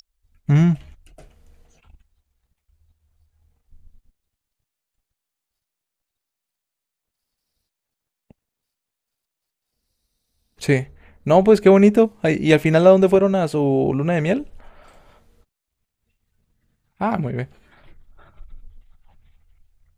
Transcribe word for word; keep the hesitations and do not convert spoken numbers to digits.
Mm, sí. No, pues qué bonito. Ay, ¿y al final a dónde fueron a su luna de miel? Ah, muy bien.